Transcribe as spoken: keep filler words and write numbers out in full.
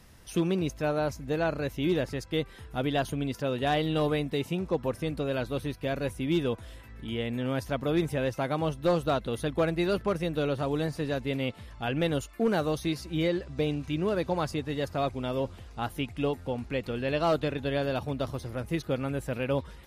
suministradas de las recibidas. Es que Ávila ha suministrado ya el noventa y cinco por ciento de las dosis que ha recibido. Y en nuestra provincia destacamos dos datos. El cuarenta y dos por ciento de los abulenses ya tiene al menos una dosis y el veintinueve coma siete por ciento ya está vacunado a ciclo completo. El delegado territorial de la Junta, José Francisco Hernández Herrero,